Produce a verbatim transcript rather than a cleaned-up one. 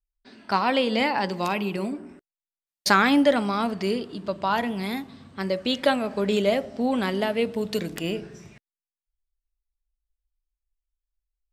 காலையில் அது வாடிடும். சாயந்தரமாவது இப்போ பாருங்கள், அந்த பீர்க்கங்காய் கொடியில் பூ நல்லாவே பூத்துருக்கு.